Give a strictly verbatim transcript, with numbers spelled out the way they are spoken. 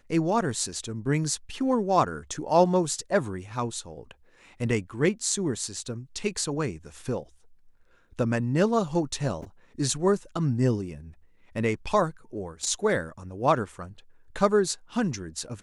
A water system brings pure water to almost every household, and a great sewer system takes away the filth. The Manila Hotel is worth a million, and a park or square on the waterfront covers hundreds of